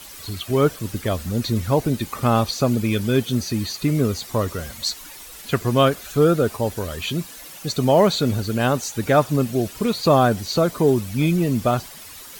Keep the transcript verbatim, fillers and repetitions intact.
has worked with the government in helping to craft some of the emergency stimulus programs. To promote further cooperation, Mister Morrison has announced the government will put aside the so-called union bus